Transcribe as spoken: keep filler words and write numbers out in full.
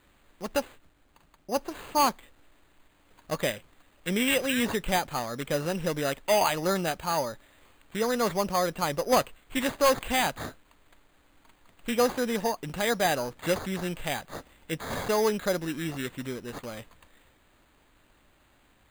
What the... What the fuck? Okay. Immediately use your cat power, because then he'll be like, oh, I learned that power. He only knows one power at a time, but look, he just throws cats. He goes through the whole entire battle just using cats. It's so incredibly easy if you do it this way.